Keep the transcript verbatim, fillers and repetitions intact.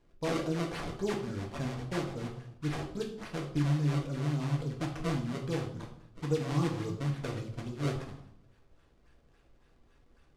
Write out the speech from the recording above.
By an extraordinary chance also, the splits had been made around and between the dogs, so that neither of them fell into the water.